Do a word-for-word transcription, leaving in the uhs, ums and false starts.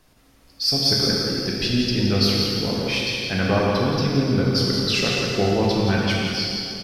Subsequently, the peat industry flourished, and about twenty windmills were constructed for water management.